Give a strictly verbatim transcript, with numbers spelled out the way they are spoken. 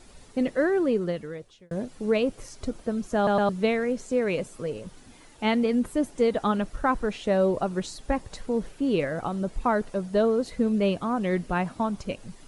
In early literature, wraiths took themselves very seriously, and insisted on a proper show of respectful fear on the part of those whom they honored by haunting.